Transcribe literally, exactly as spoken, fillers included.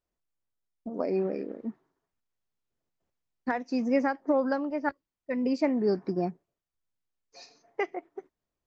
वही वही वही। हर चीज के साथ प्रॉब्लम के साथ कंडीशन भी होती है।